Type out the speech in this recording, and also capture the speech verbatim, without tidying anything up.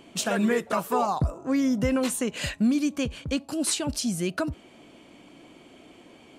C'est une métaphore. Oui, dénoncer, militer et conscientiser comme